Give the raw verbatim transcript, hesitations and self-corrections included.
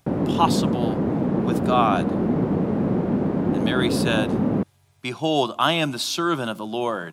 possible with God. And Mary said, "Behold, I am the servant of the Lord.